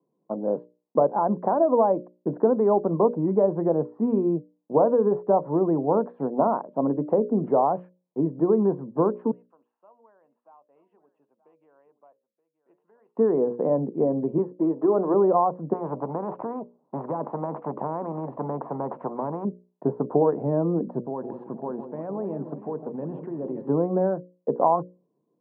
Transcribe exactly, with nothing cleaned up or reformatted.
on this. But I'm kind of like, it's going to be open book. You guys are going to see whether this stuff really works or not. So I'm going to be taking Josh. He's doing this virtually from somewhere in South Asia, which is a big area, but it's very serious. And, and he's, he's doing really awesome things with the ministry. He's got some extra time. He needs to make some extra money to support him, to support his, support his family, and support the ministry that he's doing there. It's awesome.